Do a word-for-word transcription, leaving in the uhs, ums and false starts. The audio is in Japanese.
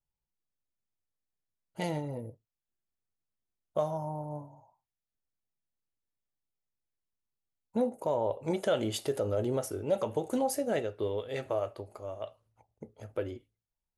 ええ、ああ、なんか見たりしてたのあります？なんか僕の世代だとエヴァとか、やっぱり